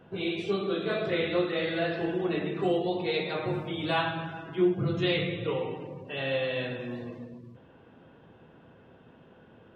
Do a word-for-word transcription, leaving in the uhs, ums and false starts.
e sotto il cappello del comune di Como, che è capofila di un progetto eh,